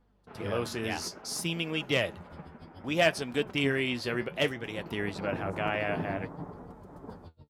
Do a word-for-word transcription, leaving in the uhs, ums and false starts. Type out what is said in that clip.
Talos yeah. is yeah. seemingly dead. We had some good theories. Everybody, everybody had theories about how Gaia had a